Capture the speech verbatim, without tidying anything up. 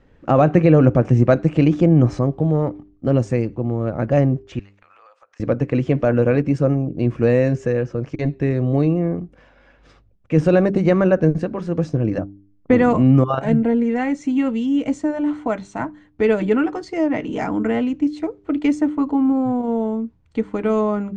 Aparte que los, los participantes que eligen no son como, no lo sé, como acá en Chile. Los participantes que eligen para los reality son influencers, son gente muy que solamente llaman la atención por su personalidad. Pero No en hay- realidad sí yo vi ese de la fuerza, pero yo no lo consideraría un reality show porque ese fue como que fueron